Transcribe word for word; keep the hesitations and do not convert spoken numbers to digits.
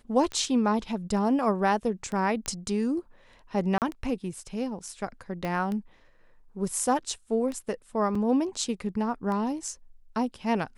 What she might have done, or rather tried to do, had not Peggy's tail struck her down with such force that for a moment she could not rise, I cannot